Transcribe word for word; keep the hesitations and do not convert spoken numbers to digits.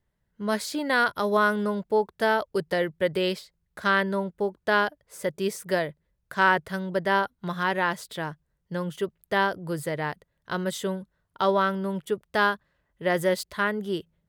ꯃꯁꯤꯅ ꯑꯋꯥꯡ ꯅꯣꯡꯄꯣꯛꯇ ꯎꯠꯇꯔ ꯄ꯭ꯔꯗꯦꯁ, ꯈꯥ ꯅꯣꯡꯄꯣꯛꯇ ꯁꯠꯇꯤꯁꯒꯔ, ꯈꯥ ꯊꯪꯕꯗ ꯃꯍꯥꯔꯥꯁꯇ꯭ꯔ, ꯅꯣꯡꯆꯨꯞꯇ ꯒꯨꯖꯔꯥꯠ ꯑꯃꯁꯨꯡ ꯑꯋꯥꯡ ꯅꯣꯡꯆꯨꯞꯇ ꯔꯥꯖꯁꯊꯥꯟꯒꯤ